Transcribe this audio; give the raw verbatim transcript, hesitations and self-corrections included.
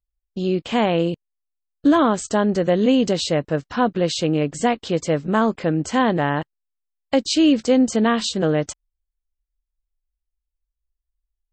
U K, last under the leadership of publishing executive Malcolm Turner, achieved international attention